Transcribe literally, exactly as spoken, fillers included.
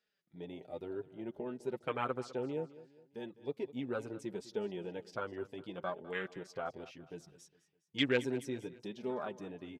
many other unicorns that have come out of Estonia, then look at eResidency of Estonia the next time you're thinking about where to establish your business. eResidency is a digital identity